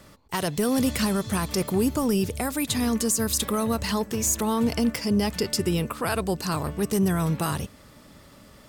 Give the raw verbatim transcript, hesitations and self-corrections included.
At Ability Chiropractic, we believe every child deserves to grow up healthy, strong, and connected to the incredible power within their own body.